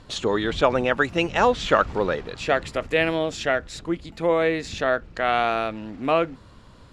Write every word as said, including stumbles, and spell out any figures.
store you're selling everything else shark related. Shark stuffed animals, shark squeaky toys, shark um, mug